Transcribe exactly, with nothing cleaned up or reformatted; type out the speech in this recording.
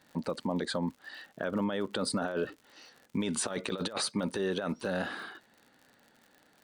Att man liksom, även om man gjort en sån här mid-cycle adjustment i ränte